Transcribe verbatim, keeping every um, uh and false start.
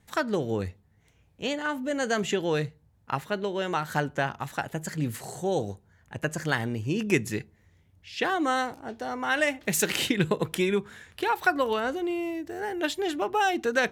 אף אחד לא רואה. אין אף בן אדם שרואה. אף אחד לא רואה מה אכלת, אף אחד, אתה צריך לבחור, אתה צריך להנהיג את זה. שמה אתה מעלה עשר קילו, כאילו, כי אף אחד לא רואה, אז אני, אתה יודע, נשנש בבית, אתה יודע,